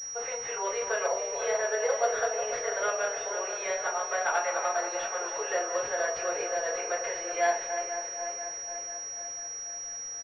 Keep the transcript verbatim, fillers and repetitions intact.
وفين في الوظيفة العمومية هذا اليوم الخميس إضرابا حضوريا عاما عن العمل يشمل كل الوزارات والإدارات المركزية.